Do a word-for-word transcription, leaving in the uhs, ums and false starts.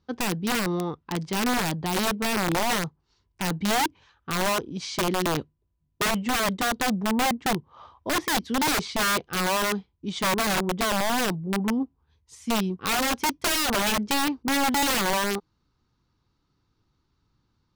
tàbí àwọn àjálù àdáyébá mìíràn tàbí àwọn ìṣẹ̀lẹ̀ ojú ọjọ́ tó burú jù. Ó sì tún lè ṣe àwọn ìṣòro àwùjọ mìíràn burú sí i. Àwọn títẹ̀ ọrọ̀ ajé lórí àwọn